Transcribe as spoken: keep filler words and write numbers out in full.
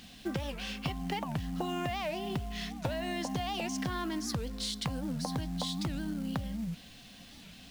Day, hip hip hooray, Thursday is coming, switch to, switch to, yeah.